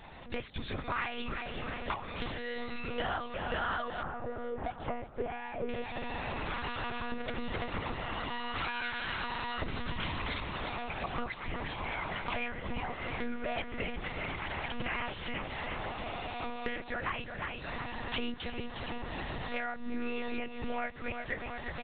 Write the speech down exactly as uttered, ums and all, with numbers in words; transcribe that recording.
Just to survive. There are millions more creatures.